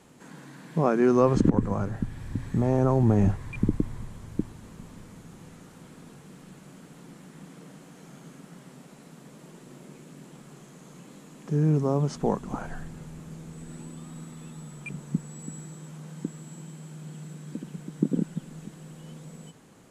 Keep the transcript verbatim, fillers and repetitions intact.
Well, I do love a sport glider. Man, oh man. Do love a sport glider.